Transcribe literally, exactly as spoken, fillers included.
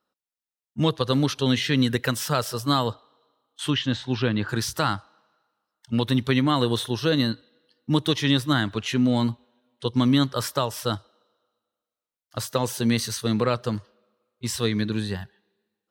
Может, потому что он еще не до конца осознал сущность служения Христа. Может, и не понимал его служения. Мы точно не знаем, почему он в тот момент остался, остался вместе со своим братом и своими друзьями.